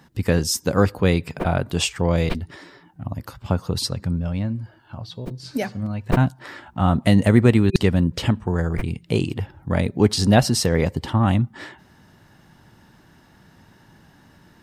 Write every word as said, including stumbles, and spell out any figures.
because the earthquake uh, destroyed I don't know, like probably close to like a million households, yeah. something like that. Um, and everybody was given temporary aid, right? Which is necessary at the time.